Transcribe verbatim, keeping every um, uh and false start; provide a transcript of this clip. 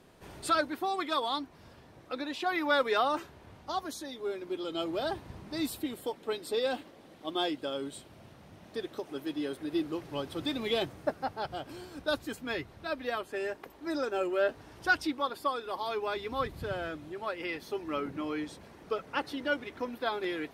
So before we go on, I'm going to show you where we are. Obviously we're in the middle of nowhere. These few footprints here, I made those. Did a couple of videos and they didn't look right, so I did them again. That's just me. Nobody else here. Middle of nowhere. It's actually by the side of the highway. You might um, you might hear some road noise, but actually nobody comes down here. It,